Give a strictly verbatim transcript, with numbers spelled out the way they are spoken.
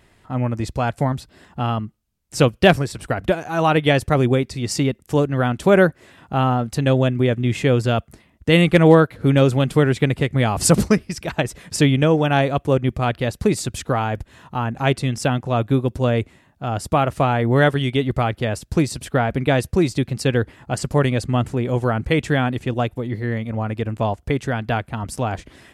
on one of these platforms. Um, so definitely subscribe. A lot of you guys probably wait till you see it floating around Twitter uh, to know when we have new shows up. They ain't going to work. Who knows when Twitter's going to kick me off. So please, guys, so you know when I upload new podcasts, please subscribe on iTunes, SoundCloud, Google Play, uh, Spotify, wherever you get your podcasts. Please subscribe. And, guys, please do consider uh, supporting us monthly over on Patreon if you like what you're hearing and want to get involved. Patreon.com slash